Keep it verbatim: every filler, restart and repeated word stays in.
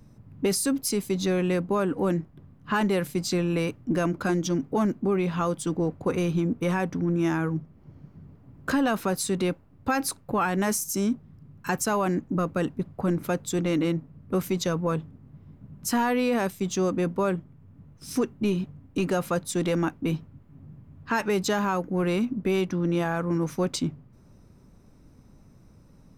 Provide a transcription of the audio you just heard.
Ɓe subti fijirle bol on ha nder fijirle ngam kanjum on ɓuri hawtugo ko'e himɓe ha duniyaaru. Kala fattude pat ko a nasti a tawan babal ɓikkon fattude ɗen ɗo fija bol. Tariha fijoɓe bol fuɗɗi iga fattude maɓɓe ha ɓe jaha gure be duniyaaru no foti.